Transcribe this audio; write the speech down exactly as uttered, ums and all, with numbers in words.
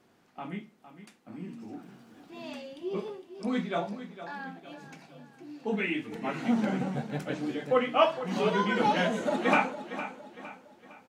Ami, Ami, Ami is goed. Nee. Hoe heet die dan? Hoe heet die dan? Probeer je even. Maar als je moet zeggen, Corrie, op! Corrie, doe die nog. Ja, ja.